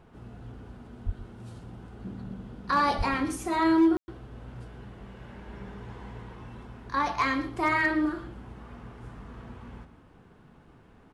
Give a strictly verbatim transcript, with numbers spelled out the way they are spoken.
I am Sam. I am Tam.